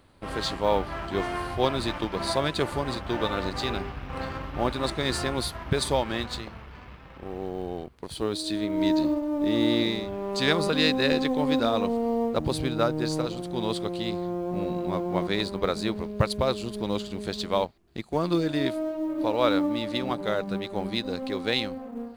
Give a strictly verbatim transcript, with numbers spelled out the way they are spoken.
um festival de eufonos e tuba, somente eufonos e tuba na Argentina, onde nós conhecemos pessoalmente o professor Steven Mead e tivemos ali a ideia de convidá-lo, da possibilidade de ele estar junto conosco aqui uma, uma vez no Brasil, para participar junto conosco de um festival. E quando ele falou, olha, me envia uma carta, me convida que eu venho,